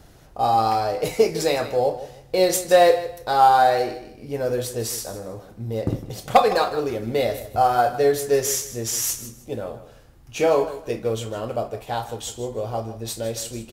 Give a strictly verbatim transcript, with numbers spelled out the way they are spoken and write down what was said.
uh, example is that, uh, you know, there's this, I don't know, myth. It's probably not really a myth. Uh, there's this, this, you know, joke that goes around about the Catholic schoolgirl, how this nice, sweet